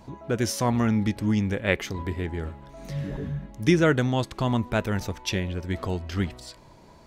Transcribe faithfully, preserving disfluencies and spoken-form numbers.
that is somewhere in between the actual behavior. These are the most common patterns of change that we call drifts.